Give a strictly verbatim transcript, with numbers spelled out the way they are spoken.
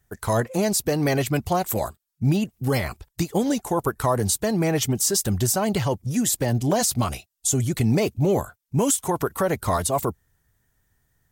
card and spend management platform. Meet Ramp, the only corporate card and spend management system designed to help you spend less money so you can make more. Most corporate credit cards offer